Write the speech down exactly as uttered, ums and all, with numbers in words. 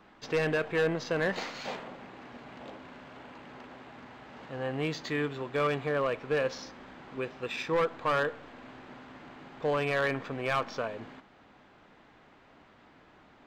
stand up here in the center, and then these tubes will go in here like this, with the short part pulling air in from the outside.